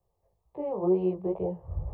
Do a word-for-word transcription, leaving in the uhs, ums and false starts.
ты выбери